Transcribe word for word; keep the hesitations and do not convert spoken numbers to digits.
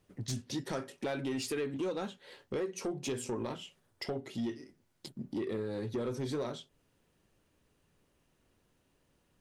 ciddi taktikler geliştirebiliyorlar ve çok cesurlar, çok y- y- yaratıcılar.